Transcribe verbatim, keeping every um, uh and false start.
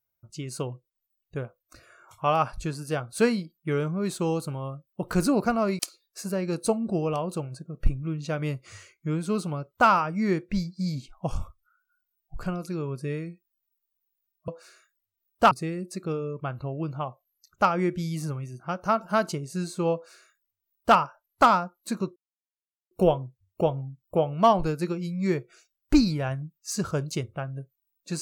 接受。对啊，好啦，就是这样。所以有人会说什么、哦、可是我看到一是在一个中国老总这个评论下面有人说什么大悦必易哦，我看到这个我直接哦大直接这个满头问号。大悦必易是什么意思？他他他解释说大大这个广广广袤的这个音乐必然是很简单的，就是